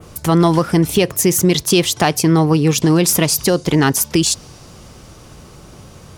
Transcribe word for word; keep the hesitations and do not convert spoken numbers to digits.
Новых инфекций и смертей в штате Новый Южный Уэльс растет тринадцать тысяч.